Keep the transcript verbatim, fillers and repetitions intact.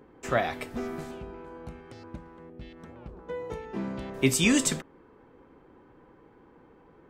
track. It's used to